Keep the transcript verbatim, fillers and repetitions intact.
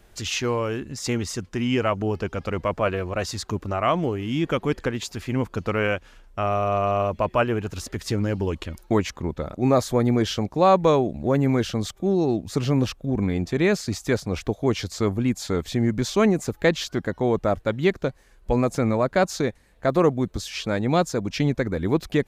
еще семьдесят три работы, которые попали в российскую панораму, и какое-то количество фильмов, которые э, попали в ретроспективные блоки. Очень круто. У нас у Animation Club, у Animation School совершенно шкурный интерес. Естественно, что хочется влиться в «Семью бессонницы» в качестве какого-то арт-объекта, полноценной локации, которая будет посвящена анимации, обучению и так далее. И вот я